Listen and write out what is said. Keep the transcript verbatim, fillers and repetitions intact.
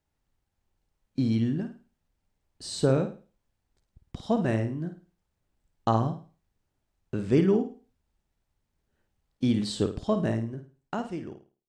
Il se promène à vélo. Il se promène à vélo.